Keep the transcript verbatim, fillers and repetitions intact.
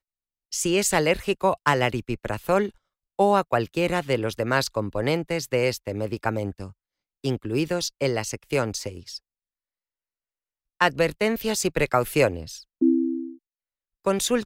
si es alérgico al aripiprazol o a cualquiera de los demás componentes de este medicamento, incluidos en la sección seis. Advertencias y precauciones. Consulte